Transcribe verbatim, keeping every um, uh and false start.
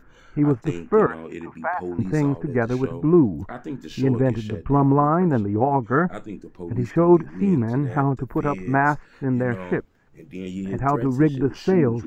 He was think, the first you know, to fasten things together with glue. I think the he invented the plumb line and the auger, I think the and he showed seamen how to put up masts in their know, ships and, and how to rig the sails